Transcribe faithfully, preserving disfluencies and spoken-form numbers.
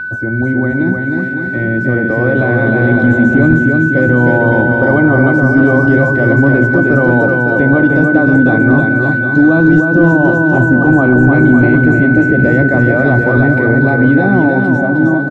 Muy buena, eh, sobre todo de la, de la Inquisición, pero, pero bueno, no sé si luego quieres que hablemos de esto, pero tengo ahorita esta duda, ¿no? ¿Tú has visto así como algún anime que sientes que te haya cambiado la forma en que ves la vida o quizás no?